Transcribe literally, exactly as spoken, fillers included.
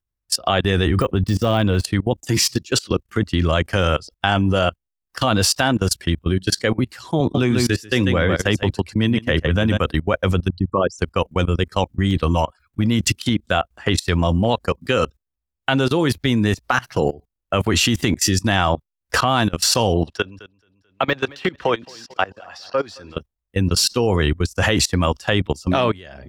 idea that you've got the designers who want things to just look pretty like hers, and the kind of standards people who just go, we can't lose, lose this, this thing, thing where, where it's, it's able to communicate, communicate with anybody, whatever the device they've got, whether they can't read or not. We need to keep that H T M L markup good. And there's always been this battle of which she thinks is now kind of solved. And, and, and I mean, the two points, I, I suppose, in the in the story was the H T M L tables. I mean, oh, yeah.